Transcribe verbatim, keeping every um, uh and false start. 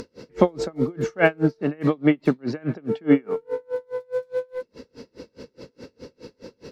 I told some good friends, enabled me to present them to you.